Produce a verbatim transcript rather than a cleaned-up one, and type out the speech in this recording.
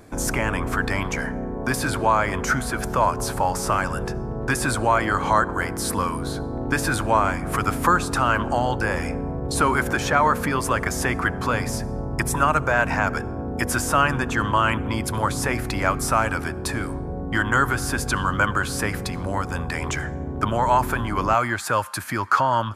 Scanning for danger. This is why intrusive thoughts fall silent. This is why your heart rate slows. This is why, for the first time all day. So if the shower feels like a sacred place, it's not a bad habit. It's a sign that your mind needs more safety outside of it too. Your nervous system remembers safety more than danger. The more often you allow yourself to feel calm,